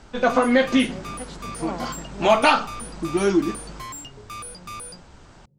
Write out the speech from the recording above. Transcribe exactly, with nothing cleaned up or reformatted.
dafa metti moo tax jooyul